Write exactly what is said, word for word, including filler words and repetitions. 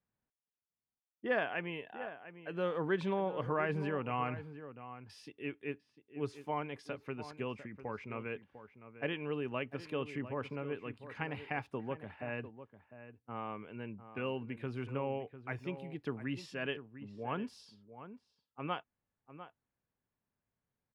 Yeah, I mean, yeah, I mean, the original the Horizon, Zero Dawn, Horizon Zero Dawn, it, it, it was it, fun except for the fun skill tree portion of it. portion of it. I didn't really like the skill really tree like portion of it. Like, you kind of have to look ahead, look ahead, um, and then build um, because there's no. Because there's I think no, you get to reset it to reset once. It once. I'm not. I'm not.